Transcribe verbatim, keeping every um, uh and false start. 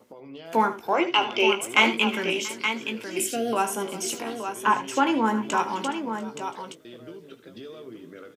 For important updates and information, and information, follow us on Instagram at twenty-one dot on twenty-one dot on.